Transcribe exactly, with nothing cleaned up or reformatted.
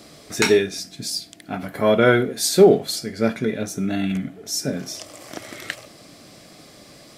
It is just avocado sauce, exactly as the name says.